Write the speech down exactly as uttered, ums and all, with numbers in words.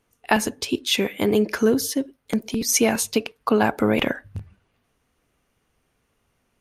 as a teacher, an inclusive, enthusiastic collaborator.